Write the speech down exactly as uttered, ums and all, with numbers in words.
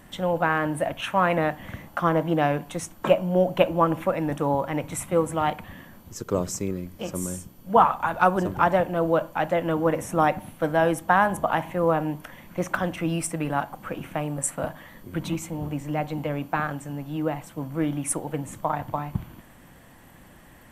National bands that are trying to kind of, you know, just get more, get one foot in the door, and it just feels like it's a glass ceiling somewhere. Well, I, I wouldn't. Somewhere. I don't know what I don't know what it's like for those bands, but I feel um, this country used to be like pretty famous for mm. producing all these legendary bands, and the U S were really sort of inspired by